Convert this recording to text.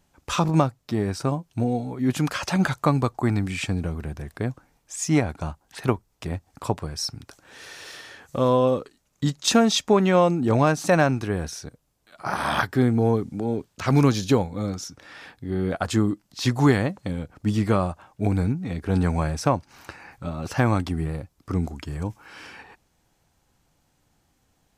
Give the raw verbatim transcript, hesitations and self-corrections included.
팝음악계에서 뭐 요즘 가장 각광받고 있는 뮤지션이라고 그래야 될까요? 시아가 새롭게 커버했습니다. 어, 이천십오 년 영화 샌 안드레아스. 아, 그, 뭐, 뭐, 다 무너지죠. 어, 그, 아주 지구에 위기가 오는 예, 그런 영화에서 어, 사용하기 위해 부른 곡이에요.